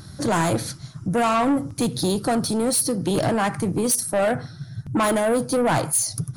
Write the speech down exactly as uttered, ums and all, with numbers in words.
life, Brown-Trickey continues to be an activist for minority rights.